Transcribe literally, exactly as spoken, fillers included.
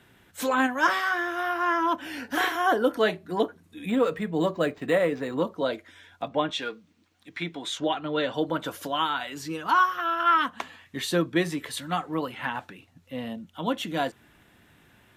flying around. Ah, it looked like, look, you know what people look like today? They look like a bunch of people swatting away a whole bunch of flies. You know, ah, you're so busy because they're not really happy. And I want you guys